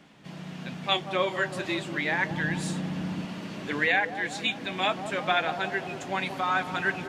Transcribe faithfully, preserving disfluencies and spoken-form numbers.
and pumped over to these reactors. The reactors heat them up to about one hundred twenty-five, one hundred